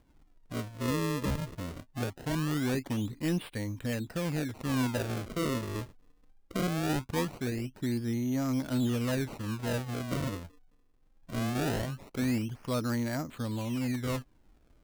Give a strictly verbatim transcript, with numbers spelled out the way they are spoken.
was being devastated, but suddenly awakened instinct had told her to swing about her further, putting more closely to the young undulations of her body. And Laura screamed, fluttering out for a moment in the dark.